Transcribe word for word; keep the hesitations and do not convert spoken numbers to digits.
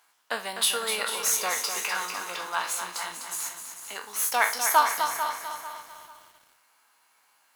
Eventually it will start to become a little less intense. It will start to soften.